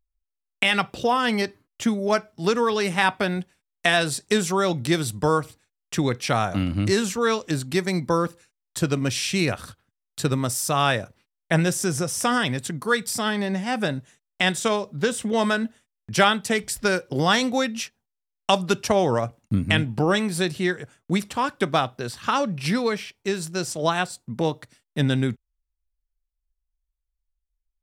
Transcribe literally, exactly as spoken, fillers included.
and applying it to what literally happened as Israel gives birth to a child. Mm-hmm. Israel is giving birth to the Mashiach, to the Messiah. And this is a sign. It's a great sign in heaven. And so this woman, John takes the language of the Torah mm-hmm. and brings it here. We've talked about this. How Jewish is this last book in the New Testament?